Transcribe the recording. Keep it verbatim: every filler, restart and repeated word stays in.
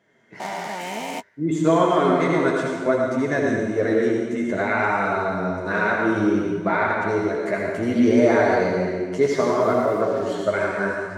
Ci sono almeno una cinquantina di, di relitti tra navi, barche, mercantili e aerei, che sono la cosa più strana